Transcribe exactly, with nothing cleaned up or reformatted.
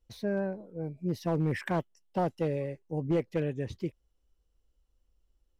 Mi s-au mișcat toate obiectele de sticlă.